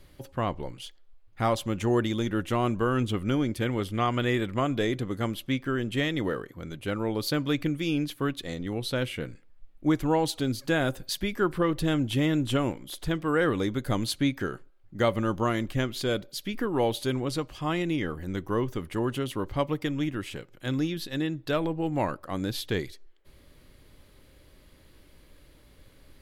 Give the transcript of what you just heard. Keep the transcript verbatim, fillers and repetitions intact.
health problems. House Majority Leader John Burns of Newington was nominated Monday to become Speaker in January when the General Assembly convenes for its annual session. With Ralston's death, Speaker Pro Tem Jan Jones temporarily becomes Speaker. Governor Brian Kemp said Speaker Ralston was a pioneer in the growth of Georgia's Republican leadership and leaves an indelible mark on this state.